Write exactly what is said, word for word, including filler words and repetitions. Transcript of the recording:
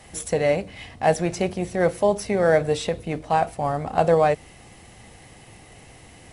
today as we take you through a full tour of the ShipView platform. Otherwise